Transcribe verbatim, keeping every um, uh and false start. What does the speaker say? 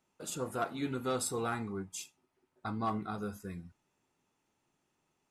Much of that universal language, among other things.